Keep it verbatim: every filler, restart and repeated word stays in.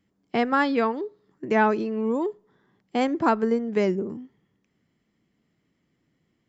Emma Yong Liao Yingru N Palanivelu